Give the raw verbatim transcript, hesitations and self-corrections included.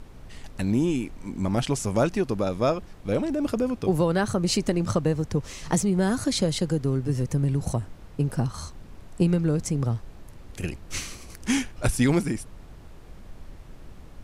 אני ממש לא סבלתי אותו בעבר, והיום אני די מחבב אותו. ובעונה החמישית אני מחבב אותו. אז ממה החשש הגדול בבית המלוכה, אם כך? אם הם לא יוצאים רע? תראי, הסיום הזה